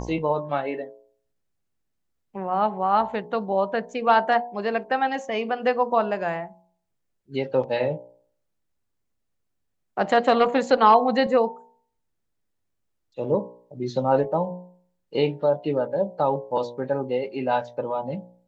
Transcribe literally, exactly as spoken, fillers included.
से ही बहुत माहिर है। वाह वाह, फिर तो बहुत अच्छी बात है। मुझे लगता है मैंने सही बंदे को कॉल लगाया है। ये तो है। अच्छा चलो फिर सुनाओ मुझे जोक। चलो अभी सुना देता हूँ। एक बार की बात है, ताऊ हॉस्पिटल गए इलाज करवाने।